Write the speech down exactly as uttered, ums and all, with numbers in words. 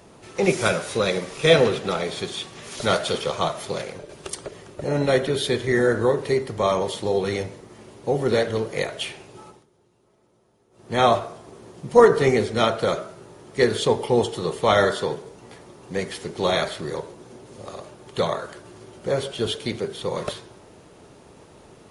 Any kind of flame. Candle is nice. It's not such a hot flame. And I just sit here and rotate the bottle slowly and over that little edge. Now, the important thing is not to get it so close to the fire so it makes the glass real uh, dark. Best just keep it so it's